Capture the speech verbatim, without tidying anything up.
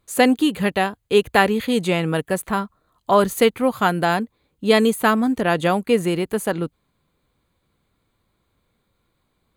سنکیگھٹا ایک تاریخی جین مرکز تھا اور سیٹرو خاندان یعنی سامنت راجاؤں کے زیر تسلط